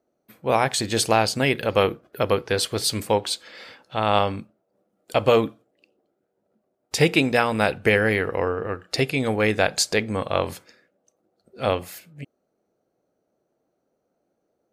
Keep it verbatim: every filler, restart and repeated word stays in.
well, actually just last night about, about this with some folks, um, about taking down that barrier or, or taking away that stigma of, of